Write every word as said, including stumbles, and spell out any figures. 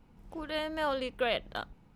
กูได้เมลรีเกรดอะ